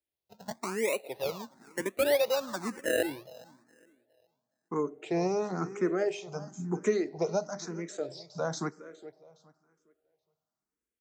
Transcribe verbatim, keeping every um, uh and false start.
ايه فاهم؟ فبالتالي انا بعمل مجهود اقل. اوكي اوكي ماشي ده اوكي ده اكشن ميك سنس ده اكشن